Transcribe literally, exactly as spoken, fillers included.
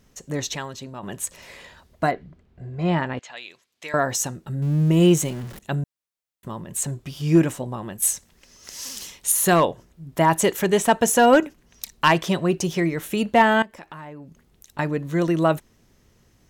There's challenging moments. But man, I tell you, there are some amazing, amazing moments, some beautiful moments. So that's it for this episode. I can't wait to hear your feedback. I I would really love